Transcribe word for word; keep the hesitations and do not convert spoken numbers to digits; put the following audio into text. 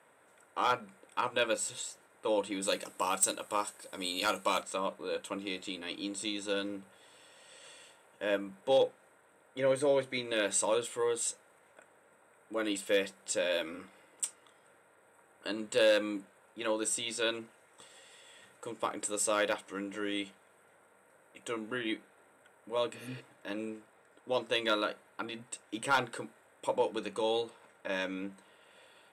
I I've never thought he was like a bad centre back. I mean, he had a bad start to the twenty eighteen nineteen season, um, but you know he's always been uh, solid for us when he's fit. Um, and um, you know this season comes back into the side after injury. He's done really well, and one thing I like, I need he can come pop up with a goal. Um,